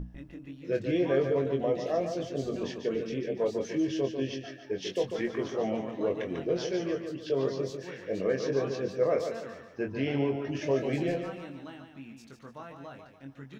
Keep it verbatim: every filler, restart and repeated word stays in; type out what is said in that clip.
The D N O body demands answers on the physicality and was the fuel shortage that stopped vehicles from working. This failure put services and residents at rest. The D N O push for ingredient to provide light and produce